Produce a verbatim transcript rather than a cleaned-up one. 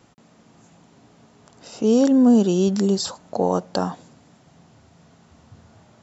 фильмы ридли скотта